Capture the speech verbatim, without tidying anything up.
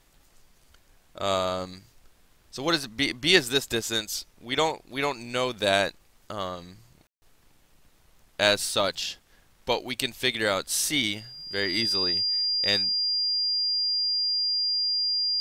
Um, so what is it? B, B is this distance. We don't we don't know that um, as such, but we can figure out C very easily. And